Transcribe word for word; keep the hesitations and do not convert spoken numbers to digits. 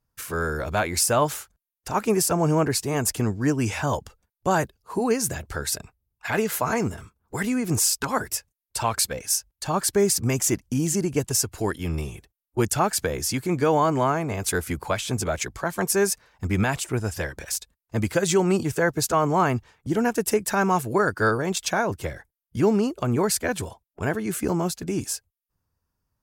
For about yourself, talking to someone who understands can really help. But who is that person? How do you find them? Where do you even start? Talkspace. Talkspace makes it easy to get the support you need. With Talkspace, you can go online, answer a few questions about your preferences, and be matched with a therapist. And because you'll meet your therapist online, you don't have to take time off work or arrange childcare. You'll meet on your schedule, whenever you feel most at ease.